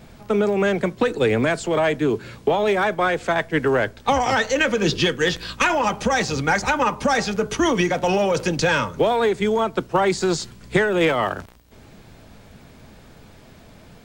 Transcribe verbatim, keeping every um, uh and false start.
The middleman completely, and that's what I do. Wally, I buy factory direct. Oh, all right, enough of this gibberish. I want prices, Max. I want prices to prove you got the lowest in town. Wally, if you want the prices, here they are.